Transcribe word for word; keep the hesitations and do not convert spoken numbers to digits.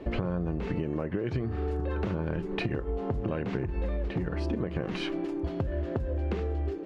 plan and begin migrating uh, to your library, to your Steam account.